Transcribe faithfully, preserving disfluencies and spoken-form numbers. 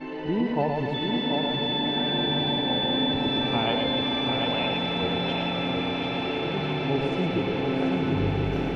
Being called is being called high, high language. Most singular.